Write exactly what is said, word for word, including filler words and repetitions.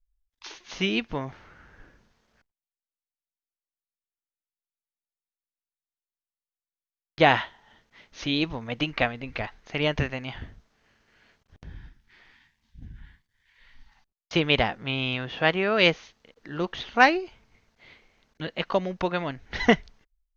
Sí, pues. Ya. Sí, pues me tinca, me tinca. Sería entretenido. Sí, mira, mi usuario es Luxray. Es como un Pokémon.